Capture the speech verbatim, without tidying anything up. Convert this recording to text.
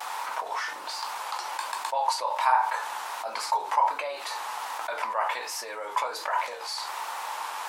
proportions. Box.pack underscore propagate, open brackets, zero, close brackets.